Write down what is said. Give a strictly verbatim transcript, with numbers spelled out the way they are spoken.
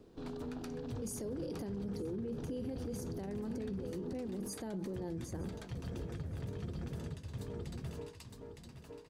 Is-sewwieq tal-mutur jittieħed l-Isptar Mater Dei permezz ta' ambulanza.